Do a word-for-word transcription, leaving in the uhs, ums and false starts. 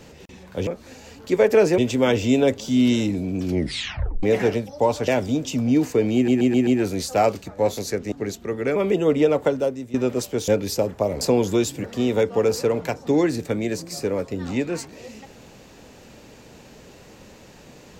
A gente, que vai trazer... A gente imagina que no momento a gente possa chegar a vinte mil famílias no estado que possam ser atendidas por esse programa, uma melhoria na qualidade de vida das pessoas, né, do estado do Paraná. São os dois priquinhos, vai por, serão quatorze famílias que serão atendidas.